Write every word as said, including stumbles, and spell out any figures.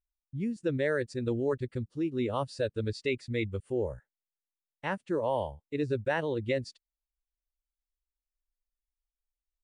Use the merits in the war to completely offset the mistakes made before. After all, it is a battle against